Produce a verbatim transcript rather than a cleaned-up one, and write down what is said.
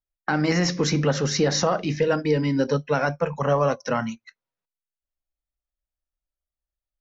A més és possible associar so i fer l'enviament de tot plegat per correu electrònic.